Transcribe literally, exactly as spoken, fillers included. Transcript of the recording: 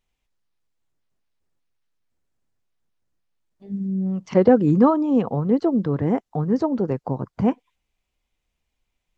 음, 대략 인원이 어느 정도래? 어느 정도 될 것 같아?